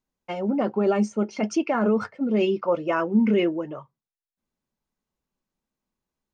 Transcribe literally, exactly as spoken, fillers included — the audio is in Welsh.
mewn a gwelais fod lletygarwch Cymreig o'r iawn ryw yno.